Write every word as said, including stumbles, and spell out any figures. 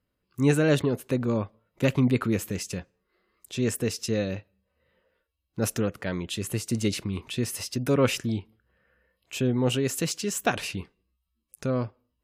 Niezależnie od tego, w jakim wieku jesteście. Czy jesteście nastolatkami, czy jesteście dziećmi, czy jesteście dorośli, czy może jesteście starsi. To